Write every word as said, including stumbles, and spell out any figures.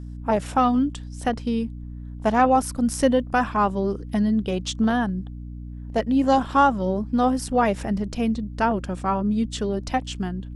"I found," said he, "that I was considered by Harville an engaged man, that neither Harville nor his wife entertained a doubt of our mutual attachment,